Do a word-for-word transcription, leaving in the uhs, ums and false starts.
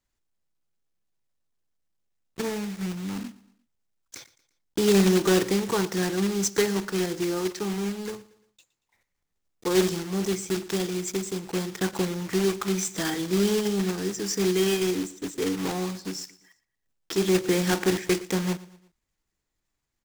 Ujú. Y en lugar de encontrar un espejo que la lleve a otro mundo, podríamos decir que Alesia se encuentra con un río cristalino, de esos celestes, hermosos, que refleja perfectamente.